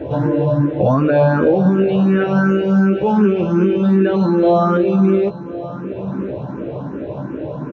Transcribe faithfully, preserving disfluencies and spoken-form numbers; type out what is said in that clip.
وما أغني عنكم من الله